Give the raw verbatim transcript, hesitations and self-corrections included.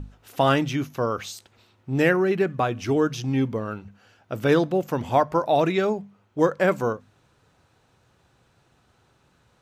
Find You First, narrated by George Newbern, available from Harper Audio, wherever